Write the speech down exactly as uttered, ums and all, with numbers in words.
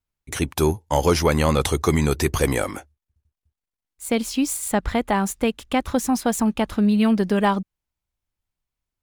Crypto en rejoignant notre communauté premium. Celsius s'apprête à un stake quatre cent soixante-quatre millions de dollars.